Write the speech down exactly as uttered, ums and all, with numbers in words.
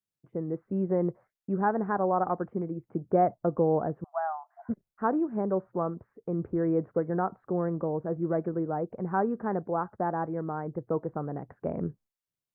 this season. You haven't had a lot of opportunities to get a goal as well. How do you handle slumps in periods where you're not scoring goals as you regularly like, and how do you kind of block that out of your mind to focus on the next game?